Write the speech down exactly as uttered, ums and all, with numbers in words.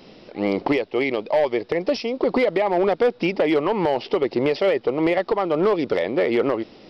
mh, qui a Torino over trentacinque, qui abbiamo una partita, io non mostro perché mi è stato detto, non mi raccomando non riprendere, io non riprendo.